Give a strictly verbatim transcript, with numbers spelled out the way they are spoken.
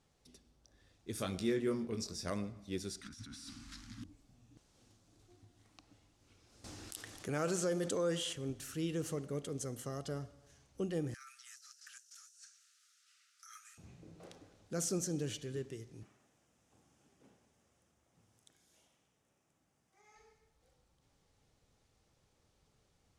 Evangelium unseres Herrn Jesus Christus. Gnade sei mit euch und Friede von Gott, unserem Vater und dem Herrn Jesus Christus. Amen. Lasst uns in der Stille beten.